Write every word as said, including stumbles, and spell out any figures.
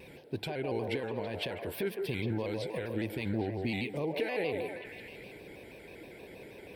The title of Jeremiah chapter fifteen was, Everything Will Be Okay.